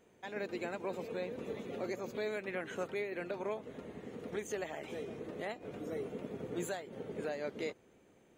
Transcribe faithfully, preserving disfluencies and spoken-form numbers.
ഞാനിവിടെ എത്തിക്കാണ്. Bro subscribe okay subscribe വേണ്ടിയിട്ടുണ്ട് subscribe ചെയ്തിട്ടുണ്ട് bro. Please ചെല്ലേ ഹായ് ഏ വിസായ് വിസായ് ഓക്കെ.